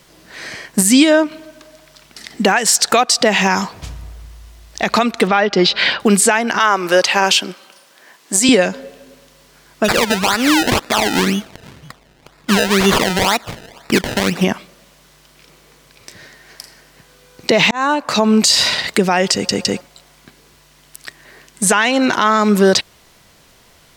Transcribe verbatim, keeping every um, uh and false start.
Siehe, da ist Gott der Herr. Er kommt gewaltig und sein Arm wird herrschen. Siehe, was er gewann, ist bei ihm. Und was er sich erwarb, geht vor ihm her. Der Herr kommt gewaltig. Sein Arm wird